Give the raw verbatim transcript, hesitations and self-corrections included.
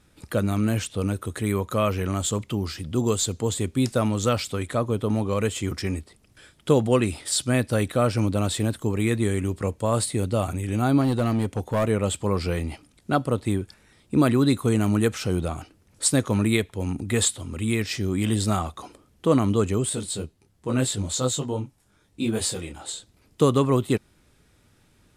kad nam nešto netko krivo kaže ili nas optuži, dugo se poslije pitamo zašto i kako je to mogao reći i učiniti. To boli, smeta i kažemo da nas je netko uvrijedio ili upropastio dan ili najmanje da nam je pokvario raspoloženje. Naprotiv, ima ljudi koji nam uljepšaju dan. S nekom lijepom gestom, riječju ili znakom. To nam dođe u srce, ponesemo sa sobom i veseli nas. To dobro utječe